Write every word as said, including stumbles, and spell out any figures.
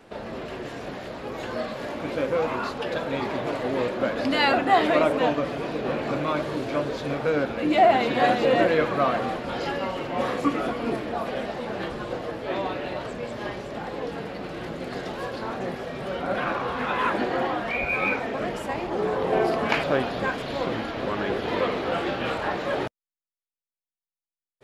Because the hurdles technique is not the work best. No, no, that's what I call the, the Michael Johnson of hurdling. Yeah, yeah, yeah. It's very upright. Take one eighty.